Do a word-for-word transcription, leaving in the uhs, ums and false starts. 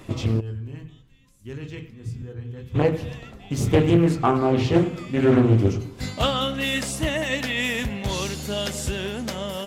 Biçimlerini gelecek nesillere iletmek istediğimiz anlayışın bir ürünüdür. Al isterim ortasına.